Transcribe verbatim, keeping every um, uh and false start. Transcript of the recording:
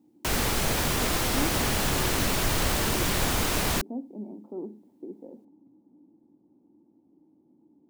In enclosed spaces.